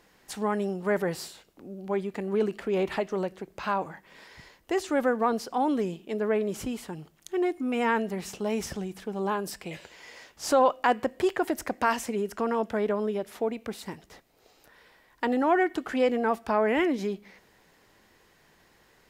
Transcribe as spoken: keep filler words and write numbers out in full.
running rivers where you can really create hydroelectric power. This river runs only in the rainy season, and it meanders lazily through the landscape. So at the peak of its capacity, it's going to operate only at forty percent. And in order to create enough power and energy,